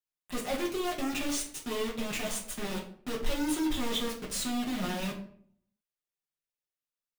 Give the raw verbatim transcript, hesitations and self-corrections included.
Because everything that interests you interests me. Your pains and pleasures would soon be mine.